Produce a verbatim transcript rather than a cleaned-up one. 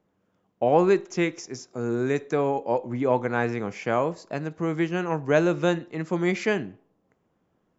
all it takes is a little reorganising of shelves and the provision of relevant information